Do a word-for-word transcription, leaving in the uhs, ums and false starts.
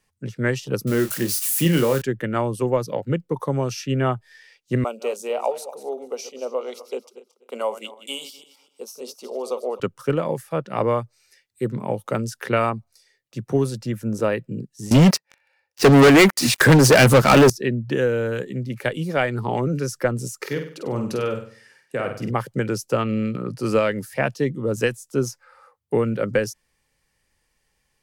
Und ich möchte, dass möglichst viele Leute genau sowas auch mitbekommen aus China. Jemand, der sehr ausgewogen über China berichtet, genau wie ich, jetzt nicht die rosarote Brille aufhat, aber eben auch ganz klar die positiven Seiten sieht. Ich habe überlegt, ich könnte es ja einfach alles in, äh, in die K I reinhauen, das ganze Skript, und äh, ja, die macht mir das dann sozusagen fertig, übersetzt es und am besten